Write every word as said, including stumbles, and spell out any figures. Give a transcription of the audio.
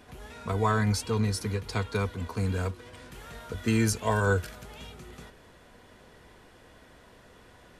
My wiring still needs to get tucked up and cleaned up, but these are